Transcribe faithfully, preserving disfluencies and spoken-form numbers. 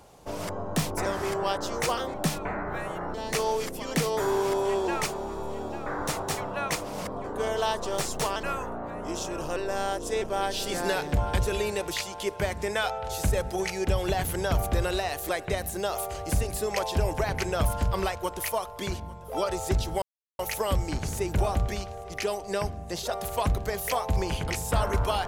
Tell me what you want. Know if you know. Girl, I just want. You should holla, Teba. She's not Angelina, but she keep acting up. She said, boo, you don't laugh enough. Then I laugh like that's enough. You sing too much, you don't rap enough. I'm like, what the fuck, B? What is it you want from me? Say what, B? You don't know? Then shut the fuck up and fuck me. I'm sorry, but